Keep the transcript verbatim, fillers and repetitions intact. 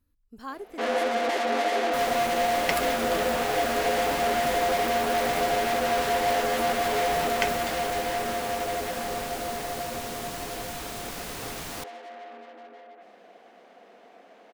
భారతదేశంలో